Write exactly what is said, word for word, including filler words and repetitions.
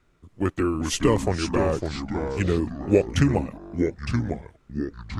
with their with stuff, on your, stuff on your back, you know, walk two mile, walk two mile, walk two